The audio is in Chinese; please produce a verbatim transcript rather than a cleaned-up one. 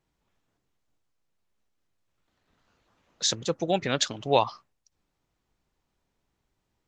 什么叫不公平的程度啊？